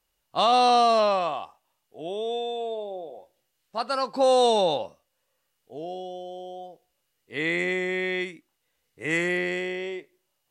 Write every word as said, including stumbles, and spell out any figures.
아, 오, 받아놓고, 오, 에이, 에이,